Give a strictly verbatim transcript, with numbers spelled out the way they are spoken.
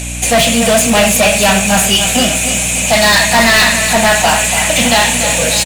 especially those mindset yang masih hmm, kena kena kenapa kena